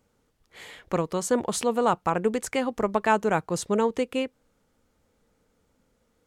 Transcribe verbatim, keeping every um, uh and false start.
Proto jsem oslovila pardubického propagátora kosmonautiky